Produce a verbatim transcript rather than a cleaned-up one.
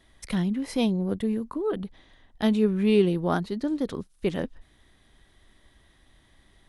This kind of thing will do you good, and you really wanted the little Philip."